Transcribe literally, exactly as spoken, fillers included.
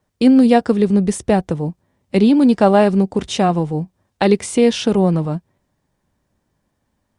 Инну Яковлевну Беспятову, Риму Николаевну Курчавову, Алексея Широнова,